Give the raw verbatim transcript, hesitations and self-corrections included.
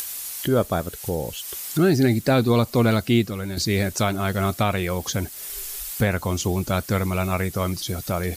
työpäivät koostuu? No ensinnäkin täytyy olla todella kiitollinen siihen, että sain aikanaan tarjouksen Perkon suuntaan. Törmälän Ari, toimitusjohtaja, oli